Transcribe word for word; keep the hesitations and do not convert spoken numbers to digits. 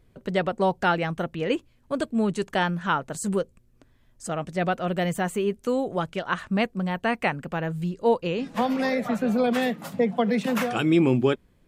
pejabat lokal yang terpilih untuk mewujudkan hal tersebut. Seorang pejabat organisasi itu, Wakil Ahmed, mengatakan kepada V O A, kami membuat